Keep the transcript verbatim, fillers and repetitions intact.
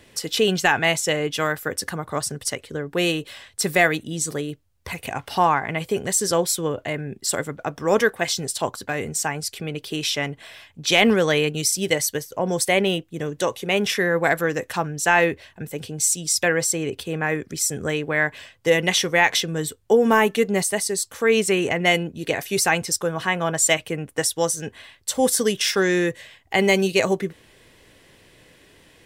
to change that message or for it to come across in a particular way, to very easily pick it apart. And I think this is also um, sort of a, a broader question that's talked about in science communication generally, and you see this with almost any, you know, documentary or whatever that comes out. I'm thinking Seaspiracy that came out recently, where the initial reaction was, oh my goodness, this is crazy. And then you get a few scientists going, well, hang on a second, this wasn't totally true. And then you get a whole people